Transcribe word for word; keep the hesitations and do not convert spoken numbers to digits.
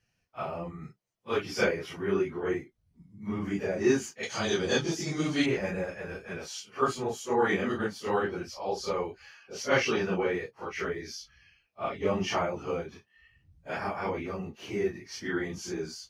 Um, like you say, it's a really great movie that is a kind of an empathy movie and a, and a, and a personal story, an immigrant story, but it's also, especially in the way it portrays uh, young childhood, uh, how, how a young kid experiences